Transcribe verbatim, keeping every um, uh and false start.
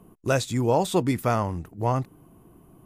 lest you also be found wanting.